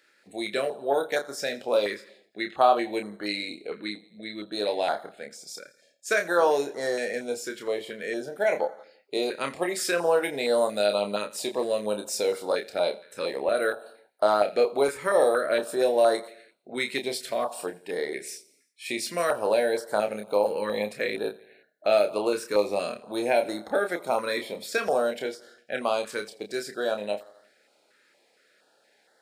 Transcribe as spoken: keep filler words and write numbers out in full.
If we don't work at the same place, we probably wouldn't be, we, we would be at a lack of things to say. Second girl in, in this situation is incredible. It, I'm pretty similar to Neil in that I'm not super long-winded socialite type, tell your letter. Uh, but with her, I feel like we could just talk for days. She's smart, hilarious, confident, goal-orientated. Uh, the list goes on. We have the perfect combination of similar interests and mindsets, but disagree on enough